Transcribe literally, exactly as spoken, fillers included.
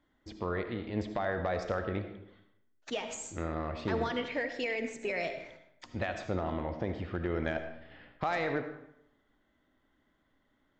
Inspira- inspired by Starkitty? Yes. Oh, she I was... wanted her here in spirit. That's phenomenal. Thank you for doing that. Hi, everybody.